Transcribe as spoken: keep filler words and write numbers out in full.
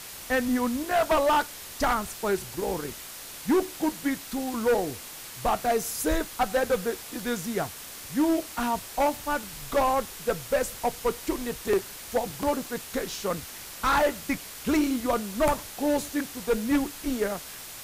and you never lack chance for his glory. You could be too low, but I say at the end of the, this year, you have offered God the best opportunity for glorification. I declare you are not closing to the new year